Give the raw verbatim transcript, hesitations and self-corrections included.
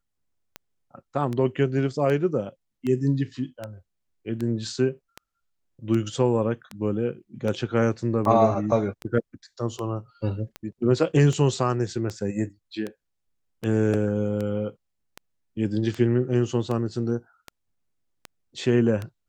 Tamam, Tokyo Drift ayrı da yedinci fi- yani yedincisi duygusal olarak böyle gerçek hayatında böyle Aa bir tabii. kaybettikten sonra Hı hı. mesela en son sahnesi mesela yedinci Ee, yedinci filmin en son sahnesinde şeyle